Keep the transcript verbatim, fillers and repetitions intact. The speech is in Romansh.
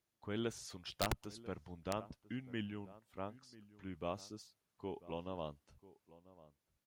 Quellas sun stattas per bundant ün milliun francs plü bassas co l'on avant.